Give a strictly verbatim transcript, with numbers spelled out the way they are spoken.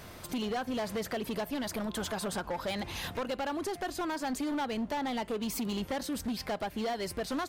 hostilidad y las descalificaciones que en muchos casos acogen, porque para muchas personas han sido una ventana en la que visibilizar sus discapacidades, personas